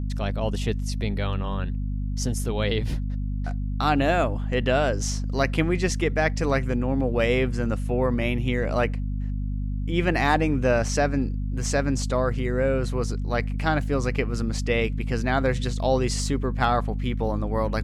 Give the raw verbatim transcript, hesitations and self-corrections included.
like all the shit that's been going on since the wave. I know, it does. Like, can we just get back to like the normal waves and the four main hero? Like, even adding the seven the seven star heroes was like, it kind of feels like it was a mistake, because now there's just all these super powerful people in the world. Like,